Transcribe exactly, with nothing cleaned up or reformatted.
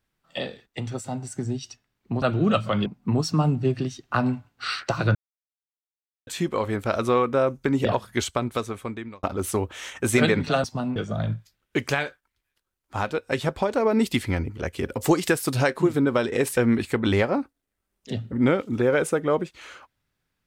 Äh, interessantes Gesicht. Muss ein Bruder von dir. Muss man wirklich anstarren. Typ auf jeden Fall. Also da bin ich ja. auch gespannt, was wir von dem noch alles so sehen werden. Könnte ein kleines Mann sein. Klein. Warte, ich habe heute aber nicht die Fingernägel lackiert. Obwohl ich das total cool mhm. finde, weil er ist, ähm, ich glaube, Lehrer. Ja. Ne? Lehrer ist er, glaube ich.